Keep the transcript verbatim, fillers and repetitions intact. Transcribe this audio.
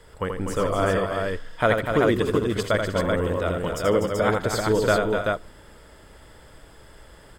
point. And so I, I had a completely different perspective on learning at that point. So I went back to school at that